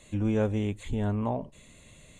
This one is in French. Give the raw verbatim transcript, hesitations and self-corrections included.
Il lui avait écrit un nom.